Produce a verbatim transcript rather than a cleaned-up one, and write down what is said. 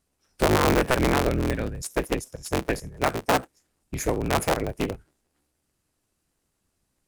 toma un determinado número de especies presentes en el hábitat y su abundancia relativa.